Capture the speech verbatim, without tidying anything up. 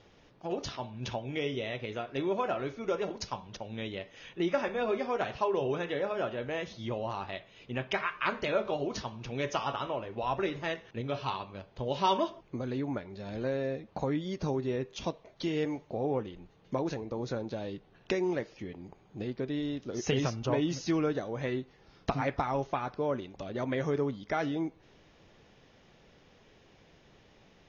好沉重嘅嘢，其實你會開頭你 feel 到啲好沉重嘅嘢。你而家係咩？佢一開頭係偷到好聽，就一開頭就係咩氣好下氣，然後夾硬掉一個好沉重嘅炸彈落嚟，話俾你聽，你應該喊嘅，同我喊咯。唔係你要明就係咧，佢依套嘢出 game 嗰個年，某程度上就係經歷完你嗰啲四神作美少女遊戲大爆發嗰個年代，又未去到而家已經。